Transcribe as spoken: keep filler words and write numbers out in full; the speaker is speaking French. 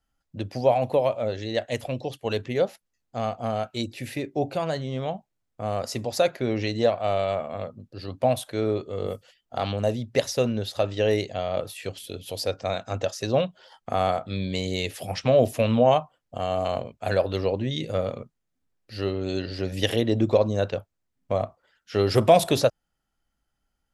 de pouvoir encore, heu, j'allais dire, être en course pour les playoffs, heu heu et tu fais aucun alignement. Heu, c'est pour ça que j'allais dire, heu heu, je pense que, heu, à mon avis, personne ne sera viré, heu, sur ce sur cette in intersaison. Heu, mais franchement, au fond de moi, heu, à l'heure d'aujourd'hui, heu, je je virerai les deux coordinateurs. Voilà. Je je pense que ça